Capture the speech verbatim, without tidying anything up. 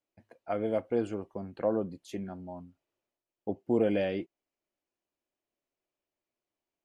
aveva preso il controllo di Cinnamon, oppure lei